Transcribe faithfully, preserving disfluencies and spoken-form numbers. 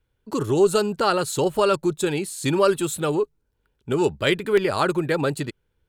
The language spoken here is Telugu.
ఎందుకు రోజంతా అలా సోఫాలో కూర్చొని సినిమాలు చూస్తున్నావు? నువ్వు బయటికి వెళ్లి ఆడుకుంటే మంచిది!